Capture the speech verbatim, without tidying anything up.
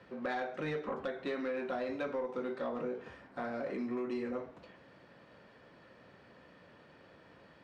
ബാറ്ററിയെ protect ചെയ്യാൻ വേണ്ടിയിട്ട് അതിൻ്റെ പുറത്തൊരു കവർ ഇൻക്ലൂഡ് ചെയ്യണം.